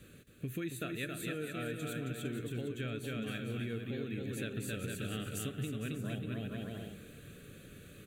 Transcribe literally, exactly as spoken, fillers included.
Before you start the episode, I just wanted to apologise for my audio quality this episode. Uh, something went wrong.